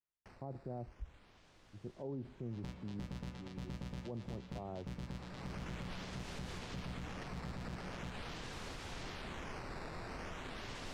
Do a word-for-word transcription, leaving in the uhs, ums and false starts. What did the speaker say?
podcast, you can always change the speed to one point five.